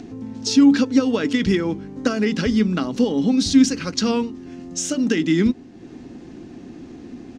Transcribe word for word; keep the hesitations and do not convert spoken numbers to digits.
超級優惠機票帶你體驗南方航空舒適客艙，新地點